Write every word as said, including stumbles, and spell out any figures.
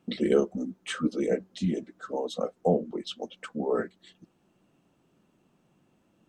really open to the idea because I've always wanted to work